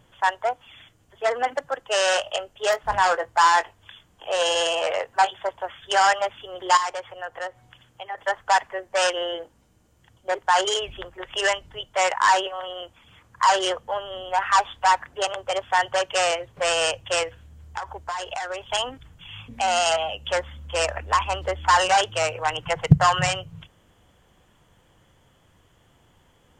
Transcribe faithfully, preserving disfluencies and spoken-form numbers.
interesante, especialmente porque empiezan a brotar eh, manifestaciones similares en otras en otras partes del del país. Inclusive en Twitter hay un hay un hashtag bien interesante que es de, que es Occupy Everything, eh, que es que la gente salga y que bueno y que se tomen